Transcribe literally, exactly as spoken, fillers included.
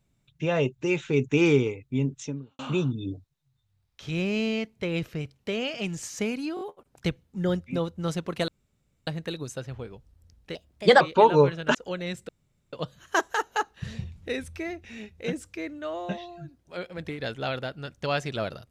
Partida de T F T, bien siendo friki. ¿Qué? ¿T F T? ¿En serio? Te- no, Sí. no, no sé por qué a la, la gente le gusta ese juego. Te- Yo es que la tampoco. persona es honesto. Es que, es que no. Eh, Mentiras, la verdad, no, te voy a decir la verdad.